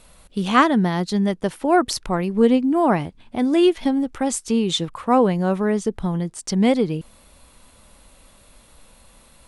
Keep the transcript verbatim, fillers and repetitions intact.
He had imagined that the Forbes party would ignore it and leave him the prestige of crowing over his opponent's timidity.